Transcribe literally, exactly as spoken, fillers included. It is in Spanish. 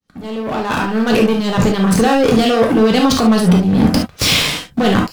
Ya luego a la anormalidad viene la pena más grave y ya lo, lo veremos con más detenimiento. Bueno,